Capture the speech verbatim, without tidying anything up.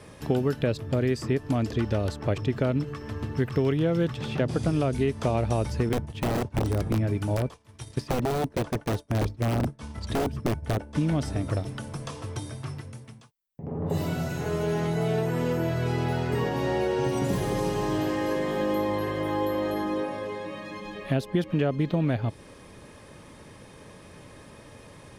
Covid test ਬਾਰੇ ਸਿਹਤ ਮੰਤਰੀ ਦਾ ਸਪਸ਼ਟੀਕਰਨ। ਵਿਕਟੋਰੀਆ ਵਿੱਚ ਸ਼ੈਪਰਟਨ ਲਾਗੇ ਕਾਰ ਹਾਦਸੇ ਵਿੱਚ ਚਾਰ ਪੰਜਾਬੀਆਂ ਦੀ ਮੌਤ। ਆਸਟ੍ਰੇਲੀਆ ਕ੍ਰਿਕਟ ਟੈਸਟ ਮੈਚ ਦੌਰਾਨ ਸਟੀਵ ਸਮਿਥ ਦਾ ਤੀਵਾਂ ਸੈਂਕੜਾ। ਐਸ ਪੀ ਐਸ ਪੰਜਾਬੀ ਤੋਂ ਮੈਂ ਹਾਂ